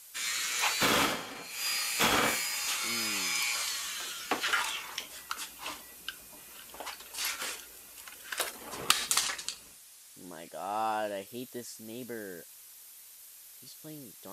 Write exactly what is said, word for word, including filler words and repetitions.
Oh my god, I hate this neighbor. He's playing dark.